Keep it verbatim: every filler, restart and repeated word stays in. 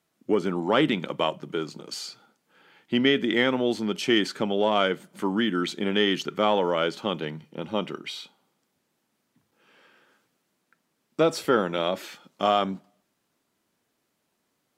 was in writing about the business. He made the animals in the chase come alive for readers in an age that valorized hunting and hunters. That's fair enough. Um,